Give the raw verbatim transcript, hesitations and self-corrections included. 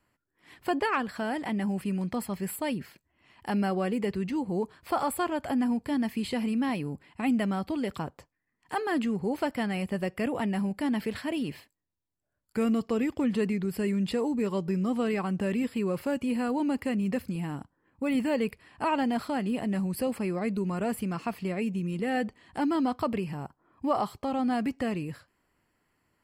فادعى الخال أنه في منتصف الصيف، أما والدة جوهو فأصرت أنه كان في شهر مايو عندما طلقت، أما جوهو فكان يتذكر أنه كان في الخريف. كان الطريق الجديد سينشأ بغض النظر عن تاريخ وفاتها ومكان دفنها، ولذلك أعلن خالي أنه سوف يعد مراسم حفل عيد ميلاد أمام قبرها، وأخطرنا بالتاريخ.